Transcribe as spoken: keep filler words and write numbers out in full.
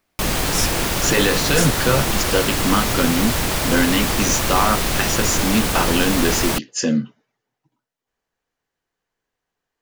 C'est le seul cas historiquement connu d'un inquisiteur assassiné par l'une de ses victimes.